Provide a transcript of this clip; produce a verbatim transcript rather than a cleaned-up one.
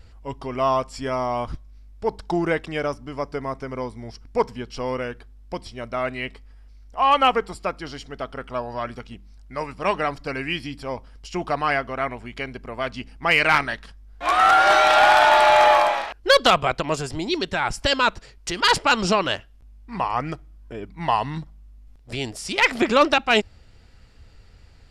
O kolacjach, podkórek nieraz bywa tematem rozmów, podwieczorek, podśniadaniek. A nawet ostatnio żeśmy tak reklamowali taki nowy program w telewizji, co pszczółka Maja go rano w weekendy prowadzi, Majeranek. No dobra, to może zmienimy teraz temat. Czy masz pan żonę? Man, y, mam. Więc jak wygląda pań...